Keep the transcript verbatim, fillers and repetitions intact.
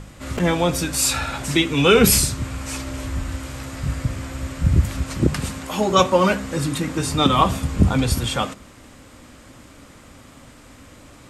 And once it's beaten loose, hold up on it as you take this nut off. I missed the shot.